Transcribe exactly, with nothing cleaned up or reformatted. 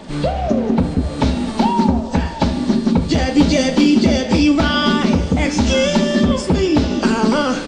Debbie, Debbie, Debbie, right. Excuse me. Uh-huh.